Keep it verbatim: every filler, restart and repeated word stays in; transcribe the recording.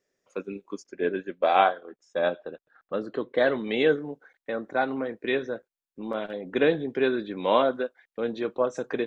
fazendo costureira de bairro, etcétera. Mas o que eu quero mesmo é entrar numa empresa, numa grande empresa de moda, onde eu possa crescer